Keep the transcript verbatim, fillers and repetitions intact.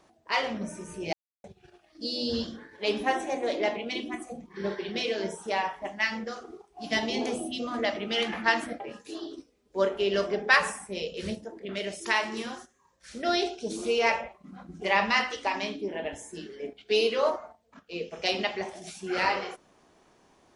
a las necesidades. Y la infancia, la primera infancia es lo primero, decía Fernando, y también decimos la primera infancia porque lo que pase en estos primeros años no es que sea dramáticamente irreversible, pero eh, porque hay una plasticidad